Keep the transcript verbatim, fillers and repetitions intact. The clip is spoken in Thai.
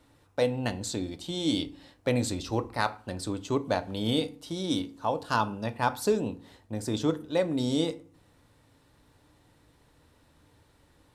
เป็นหนังสือที่เป็นหนังสือชุดครับหนังสือชุดแบบนี้ที่เขาทำนะครับซึ่งหนังสือชุดเล่มนี้